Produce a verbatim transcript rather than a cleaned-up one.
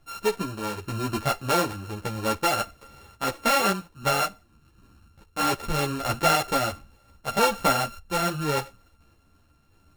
sticking there if you need to cut noses and things like that. I found that I can, I've got a, a hole tab down here